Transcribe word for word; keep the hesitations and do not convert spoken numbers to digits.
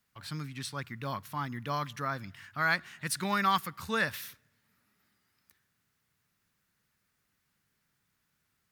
Some of you just like your dog. Fine, your dog's driving. All right? It's going off a cliff.